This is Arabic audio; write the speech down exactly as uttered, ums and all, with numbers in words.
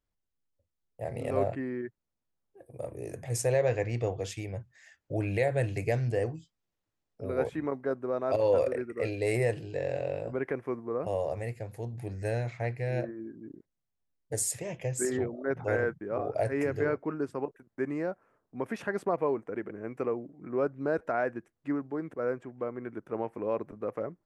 يعني انا لوكي. بحسها لعبه غريبه وغشيمه. واللعبه اللي جامده قوي و... الغشيمة بجد بقى، انا عارف انت اه هتقول ايه دلوقتي. اللي هي ال امريكان فوتبول، ها؟ اه امريكان فوتبول ده حاجه، دي بس فيها كسر دي امنية وضرب حياتي. اه هي وقتل فيها و... كل اصابات الدنيا، ومفيش حاجة اسمها فاول تقريبا. يعني انت لو الواد مات عادي تجيب البوينت، بعدين نشوف بقى مين اللي اترمى في الارض ده، فاهم؟